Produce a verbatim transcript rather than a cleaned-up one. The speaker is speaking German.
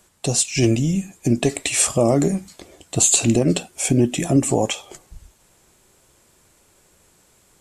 Das Genie entdeckt die Frage, das Talent findet die Antwort.